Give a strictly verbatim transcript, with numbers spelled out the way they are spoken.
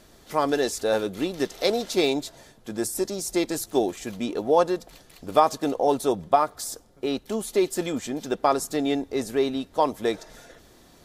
Prime Minister have agreed that any change to the city status quo should be avoided. The Vatican also backs a two-state solution to the Palestinian-Israeli conflict.